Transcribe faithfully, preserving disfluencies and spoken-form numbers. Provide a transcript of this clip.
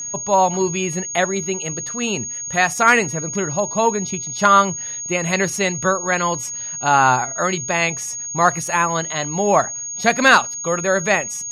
football, movies, and everything in between. Past signings have included Hulk Hogan, Cheech and Chong, Dan Henderson, Burt Reynolds, uh, Ernie Banks, Marcus Allen, and more. Check them out. Go to their events.